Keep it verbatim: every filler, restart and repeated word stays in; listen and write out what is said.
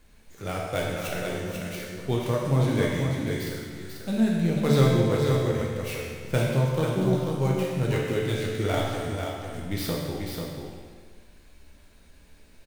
látványosság, hol tart ma az üvegészet. Energia az adó, az akarattas, fenntartató, vagy nagy a környezeti látvány, látvány, visszató, visszató.